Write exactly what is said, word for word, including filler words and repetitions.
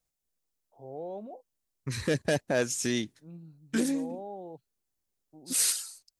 ¿Cómo? Sí. Mm, No. Uy.